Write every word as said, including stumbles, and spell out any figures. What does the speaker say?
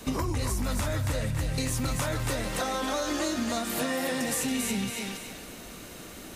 It's my birthday, it's my birthday, I'ma live my fantasy.